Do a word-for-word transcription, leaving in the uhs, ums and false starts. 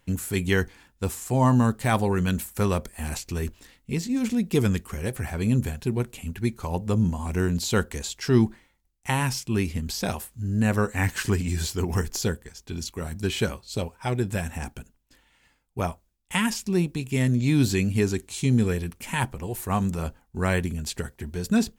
figure, the former cavalryman Philip Astley, is usually given the credit for having invented what came to be called the modern circus. True, Astley himself never actually used the word circus to describe the show. So how did that happen? Well, Astley began using his accumulated capital from the riding instructor business